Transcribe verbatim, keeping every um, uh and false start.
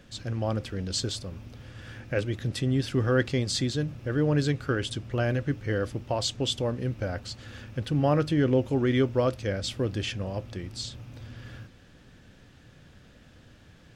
and monitoring the system. As we continue through hurricane season, everyone is encouraged to plan and prepare for possible storm impacts and to monitor your local radio broadcasts for additional updates.